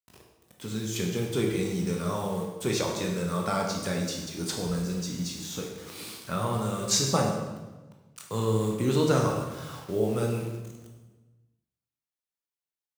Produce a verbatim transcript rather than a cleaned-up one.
就是选最最便宜的，然后最小间的，然后大家挤在一起，几个臭男生挤一起睡。然后呢，吃饭，呃，比如说这样好了，我们